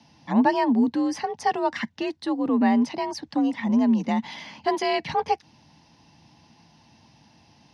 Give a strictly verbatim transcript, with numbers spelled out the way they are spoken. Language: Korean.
양방향 모두 삼 차로와 갓길 쪽으로만 차량 소통이 가능합니다. 현재 평택